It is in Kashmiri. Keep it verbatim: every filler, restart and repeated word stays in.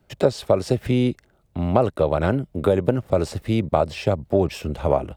چھُ تس فلسفی ملکہ ونان غٲلبن فلسفی بادشاہ بھوج سُند حوالہٕ۔